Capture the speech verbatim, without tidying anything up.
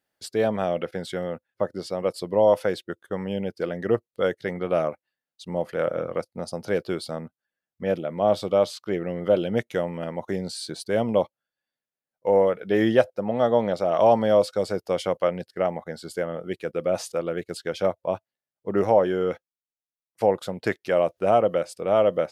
system här. Och det finns ju faktiskt en rätt så bra Facebook-community eller en grupp kring det där som har flera, nästan tre tusen medlemmar. Så där skriver de väldigt mycket om maskinsystem då. Och det är ju jättemånga gånger så här, ja men jag ska sitta och köpa ett nytt grävmaskinsystem, vilket är bäst eller vilket ska jag köpa. Och du har ju folk som tycker att det här är bäst och det här är bäst